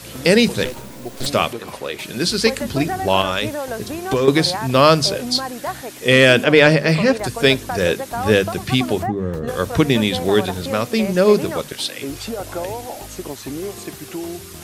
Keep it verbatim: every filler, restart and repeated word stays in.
anything to stop inflation. This is a complete lie. It's bogus nonsense. And I mean, I, I have to think that that the people who are, are putting these words in his mouth, they know that what they're saying.